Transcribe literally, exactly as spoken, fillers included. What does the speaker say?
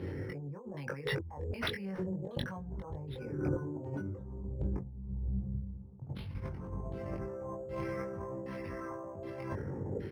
in your language at s p f dot com dot a u.